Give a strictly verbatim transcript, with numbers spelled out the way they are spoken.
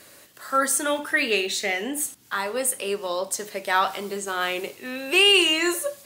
personal creations, I was able to pick out and design these